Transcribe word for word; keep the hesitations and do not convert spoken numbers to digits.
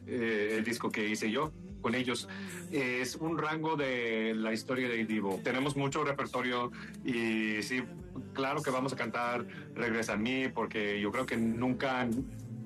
eh, el disco que hice yo con ellos. Es un rango de la historia de Divo. Tenemos mucho repertorio y sí, claro que vamos a cantar Regresa a mí, porque yo creo que nunca